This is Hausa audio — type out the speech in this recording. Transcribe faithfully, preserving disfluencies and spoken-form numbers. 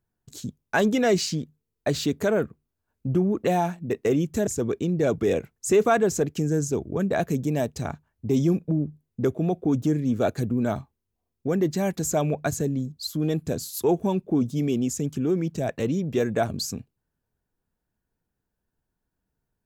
An gina shi a shekarar dubu ɗaya da ɗari tara da saba'in da biyar, sai fadar sarkin Zazzau wanda aka gina ta da yumɓu da kuma kogin River Kaduna, wanda jihar ta samo asali sunanta Tsohon Kogi mai nisan kilomita ɗari biyar da hamsin.